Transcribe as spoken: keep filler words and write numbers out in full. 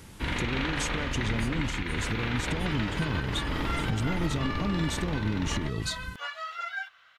To remove scratches on windshields that are installed in cars, as well as on uninstalled windshields.